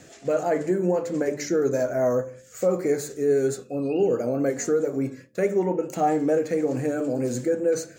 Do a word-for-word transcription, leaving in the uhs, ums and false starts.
But I do want to make sure that our focus is on the Lord. I want to make sure that we take a little bit of time, meditate on Him, on His goodness,